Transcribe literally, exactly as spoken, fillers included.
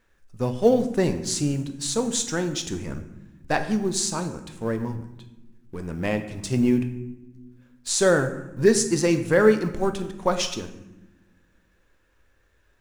The whole thing seemed so strange to him that he was silent for a moment, when the man continued, "Sir, this is a very important question.